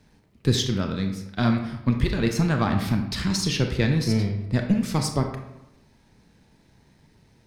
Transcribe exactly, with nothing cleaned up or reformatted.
Das stimmt allerdings. Ähm, und Peter Alexander war ein fantastischer Pianist, mhm. der unfassbar